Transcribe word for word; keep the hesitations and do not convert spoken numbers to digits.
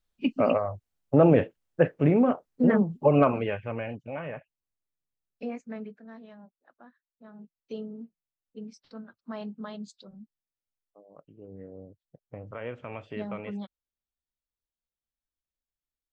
Uh, enam ya? Eh, lima? enam. Oh, enam ya, sama yang tengah ya? Iya, sama yang di tengah yang apa? Yang ting, ting stone, main main stone. Oh iya, yang terakhir sama si yang Tony. Punya.